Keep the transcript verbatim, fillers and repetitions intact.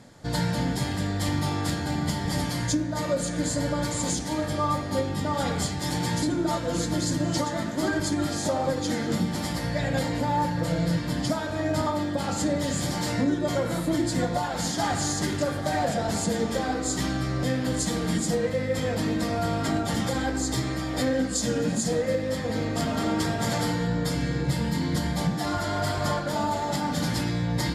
Two lovers kissing amongst the screwing of midnight. Two lovers missing the tranquility of solitude. Getting a cab, driving on buses. We've got a fruity about chassis affairs. I say that's entertainment. That's entertainment.